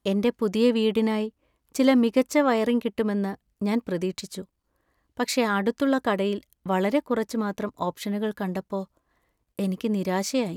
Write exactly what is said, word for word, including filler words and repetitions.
എൻറെ പുതിയ വീടിനായി ചില മികച്ച വയറിംഗ് കിട്ടുമെന്ന് ഞാൻ പ്രതീക്ഷിച്ചു, പക്ഷേ അടുത്തുള്ള കടയിൽ വളരെ കുറച്ച് മാത്രം ഓപ്ഷനുകൾ കണ്ടപ്പോ എനിക്ക് നിരാശയായി.